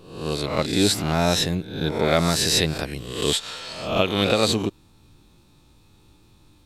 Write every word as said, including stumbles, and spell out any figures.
de partido estimadas en el programa sesenta minutos. Al comentar la